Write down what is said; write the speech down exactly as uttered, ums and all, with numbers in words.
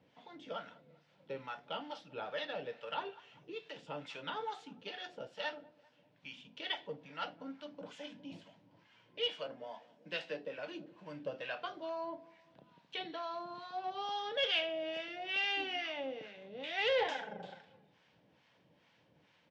Funciona. Te marcamos la veda electoral y te sancionamos si quieres hacer y si quieres continuar con tu proselitismo. Informó desde Tel Aviv junto a Telapango, Yendo Neguer.